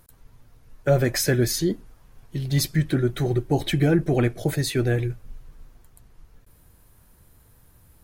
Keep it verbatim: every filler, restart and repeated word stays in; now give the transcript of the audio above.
Avec celle-ci, il dispute le Tour de Portugal pour les professionnels.